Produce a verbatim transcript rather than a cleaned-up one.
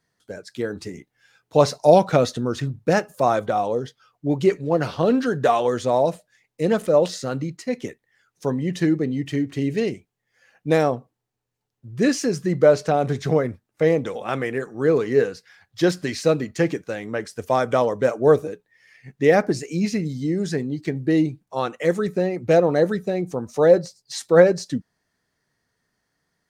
bets guaranteed. Plus, all customers who bet five dollars will get one hundred dollars off N F L Sunday Ticket from YouTube and YouTube T V. Now, this is the best time to join FanDuel. I mean, it really is. Just the Sunday Ticket thing makes the five dollar bet worth it. The app is easy to use, and you can be on everything, bet on everything from Fred's spreads to